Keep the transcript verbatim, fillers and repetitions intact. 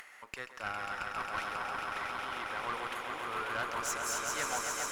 Enquête à un moyen. Ben, on le retrouve là dans cette sixième enquête.